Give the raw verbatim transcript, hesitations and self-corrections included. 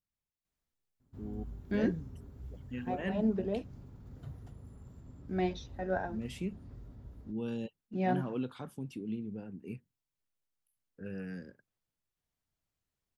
مم. وبلاد حيوان حيوان. بلاد. ماشي، حلو قوي. ماشي. يلا. وانا هقول لك حرف وانتي قولي لي بقى الايه. آه